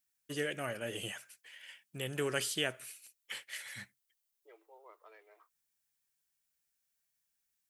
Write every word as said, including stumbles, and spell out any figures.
เยอะ ๆ หน่อย อะไรอย่างเงี้ย เน้นดูแล้วเครียด อย่างพวกแบบอะไรนะ